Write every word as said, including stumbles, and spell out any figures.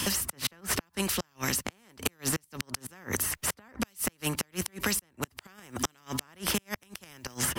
gifts to show-stopping flowers and irresistible desserts. Start by saving thirty-three percent with Prime on all body care and candles.